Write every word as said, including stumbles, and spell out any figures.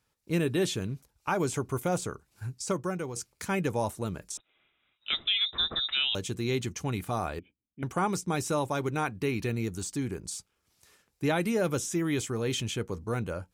In addition, I was her professor, so Brenda was kind of off limits. At the age of twenty-five, and promised myself I would not date any of the students. The idea of a serious relationship with Brenda